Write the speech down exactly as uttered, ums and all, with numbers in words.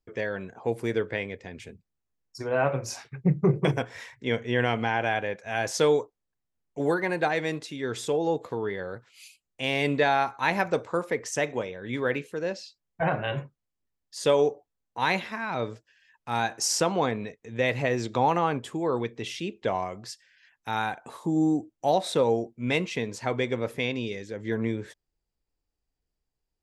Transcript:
there, and hopefully they're paying attention. See what happens. you know, you're not mad at it. Uh, so we're going to dive into your solo career, and uh, I have the perfect segue. Are you ready for this? Yeah, man. So I have uh, someone that has gone on tour with the Sheepdogs, uh, who also mentions how big of a fan he is of your new